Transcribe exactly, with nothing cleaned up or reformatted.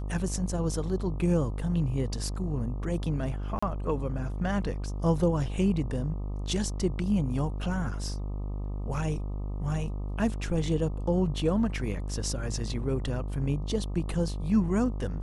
ever since I was a little girl, coming here to school and breaking my heart over mathematics, although I hated them, just to be in your class. Why, why, I've treasured up old geometry exercises you wrote out for me just because you wrote them.